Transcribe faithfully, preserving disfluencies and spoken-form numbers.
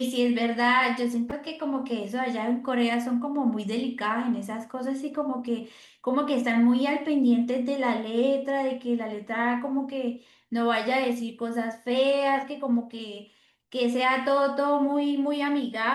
Y sí, es verdad, yo siento que como que eso allá en Corea son como muy delicadas en esas cosas y como que, como que están muy al pendiente de la letra, de que la letra como que no vaya a decir cosas feas, que como que, que sea todo, todo muy, muy amigable.